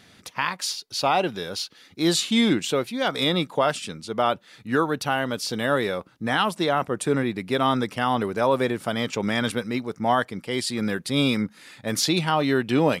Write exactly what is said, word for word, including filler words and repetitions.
tax side of this is huge. So if you have any questions about your retirement scenario, now's the opportunity to get on the calendar with Elevated Financial Management, meet with Mark and Casey and their team, and see how you're doing.